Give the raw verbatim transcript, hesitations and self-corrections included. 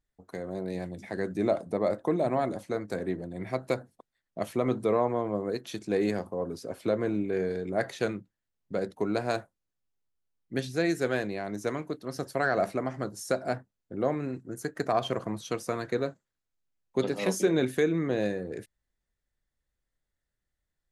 وكمان يعني الحاجات دي لا، ده بقت كل انواع الافلام تقريبا يعني. حتى افلام الدراما ما بقتش تلاقيها خالص. افلام ال- الاكشن بقت كلها مش زي زمان. يعني زمان كنت مثلا اتفرج على افلام احمد السقا اللي هو من من سكة عشرة خمستاشر سنة كده، يا كنت نهار تحس ان ابيض. الفيلم